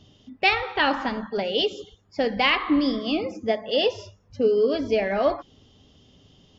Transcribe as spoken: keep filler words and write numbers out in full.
ten thousand place. So that means that is two zero.